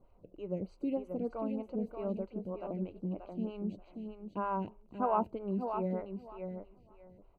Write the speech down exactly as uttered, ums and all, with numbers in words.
either students either that are going into the field or people that are making a change, uh, how often you hear